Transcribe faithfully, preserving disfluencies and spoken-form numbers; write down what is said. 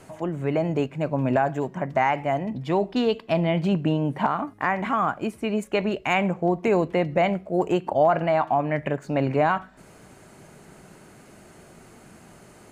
Full villain देखने को मिला जो था ड्रैगन, जो कि एक एनर्जी बीइंग था। एंड हाँ, इस सीरीज के भी एंड होते होते बेन को एक और नया ओमनिट्रिक्स मिल गया